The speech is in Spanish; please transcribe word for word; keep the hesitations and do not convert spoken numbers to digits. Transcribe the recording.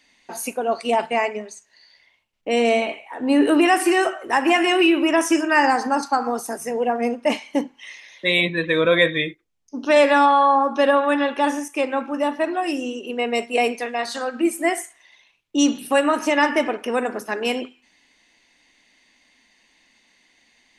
psicología hace años. Eh, hubiera sido, a día de hoy hubiera sido una de las más famosas, seguramente. Sí, de seguro que sí. Pero, pero bueno, el caso es que no pude hacerlo y, y me metí a International Business y fue emocionante porque, bueno, pues también